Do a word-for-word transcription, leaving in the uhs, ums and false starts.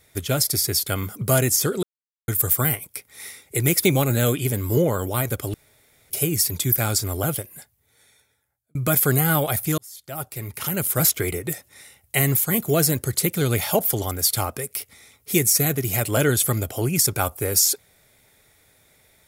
the justice system, but it's certainly good for Frank. It makes me want to know even more why the police case in two thousand eleven. But for now, I feel stuck and kind of frustrated. And Frank wasn't particularly helpful on this topic. He had said that he had letters from the police about this.